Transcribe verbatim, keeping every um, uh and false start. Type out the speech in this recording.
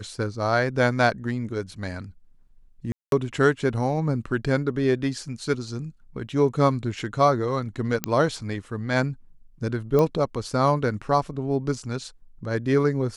says I, than that green goods man. You go to church at home and pretend to be a decent citizen, but you'll come to Chicago and commit larceny from men that have built up a sound and profitable business by dealing with